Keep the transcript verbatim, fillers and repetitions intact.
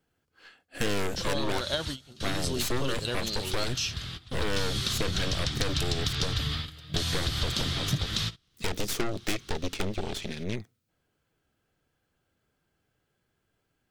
Hey, control wherever you can easily put it at every range. Er det to dæk, der vi kendte jo også hinanden, ikke?